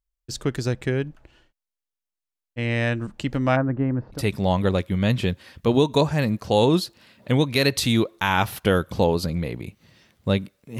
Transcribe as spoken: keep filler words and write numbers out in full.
as quick as I could. And keep in mind the game is take longer, like you mentioned. But we'll go ahead and close, and we'll get it to you after closing, maybe. Like,